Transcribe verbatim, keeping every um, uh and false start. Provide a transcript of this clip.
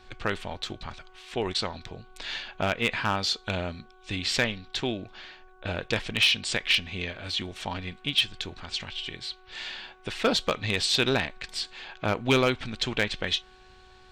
the profile toolpath. For example, uh, it has um, the same tool uh, definition section here as you'll find in each of the toolpath strategies. The first button here, Select, uh, will open the tool database.